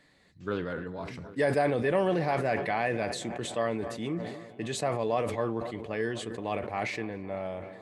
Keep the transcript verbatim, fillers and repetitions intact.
really ready to watch them. Yeah, Daniel, they don't really have that guy, that superstar on the team. They just have a lot of hardworking players with a lot of passion and uh,